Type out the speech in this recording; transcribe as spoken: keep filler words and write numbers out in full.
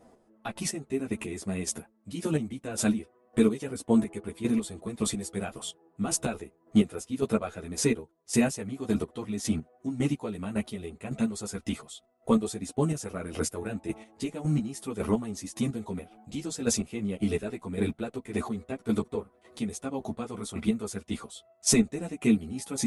Aquí se entera de que es maestra. Guido la invita a salir, pero ella responde que prefiere los encuentros inesperados. Más tarde, mientras Guido trabaja de mesero, se hace amigo del doctor Lessing, un médico alemán a quien le encantan los acertijos. Cuando se dispone a cerrar el restaurante, llega un ministro de Roma insistiendo en comer. Guido se las ingenia y le da de comer el plato que dejó intacto el doctor, quien estaba ocupado resolviendo acertijos. Se entera de que el ministro